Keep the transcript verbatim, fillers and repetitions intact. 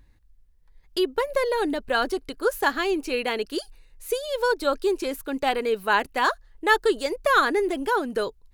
ఇబ్బందుల్లో ఉన్న ప్రాజెక్టుకు సహాయం చేయడానికి సీఈఓ జోక్యం చేసుకుంటారనే వార్త నాకు ఎంత ఆనందంగా ఉందో.